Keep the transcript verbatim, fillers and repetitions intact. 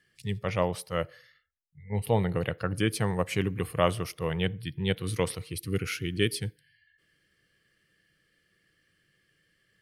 К ним, пожалуйста, ну, условно говоря, как детям. Вообще люблю фразу, что нет, нет взрослых, есть выросшие дети.